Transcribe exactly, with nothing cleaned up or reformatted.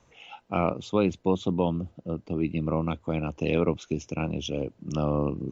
A svojím spôsobom to vidím rovnako aj na tej európskej strane, že no,